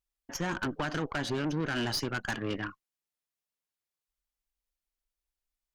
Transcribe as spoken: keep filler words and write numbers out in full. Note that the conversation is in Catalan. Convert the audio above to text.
en quatre ocasions durant la seva carrera.